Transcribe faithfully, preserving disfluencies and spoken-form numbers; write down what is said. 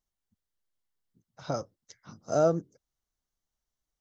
हाँ। अम,